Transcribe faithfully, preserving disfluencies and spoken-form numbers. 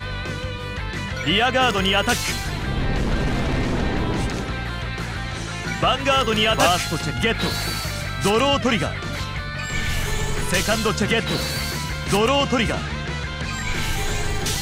リアガードにアタック。ヴァンガードにアタック。ファーストチェックゲット。ドロートリガー。セカンドチェックゲット。ドロートリガー。